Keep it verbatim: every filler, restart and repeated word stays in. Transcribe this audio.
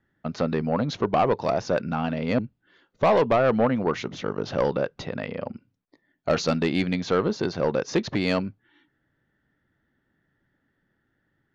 on Sunday mornings for Bible class at nine a m, followed by our morning worship service held at ten a m Our Sunday evening service is held at six p m